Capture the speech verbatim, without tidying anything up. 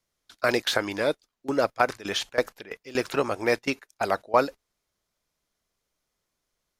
Han examinat una part de l'espectre electromagnètic a la qual